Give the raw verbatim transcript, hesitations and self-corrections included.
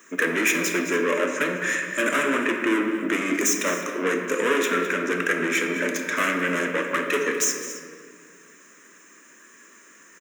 conditions which they were offering, and I wanted to be stuck with the original terms and conditions at the time when I bought my tickets.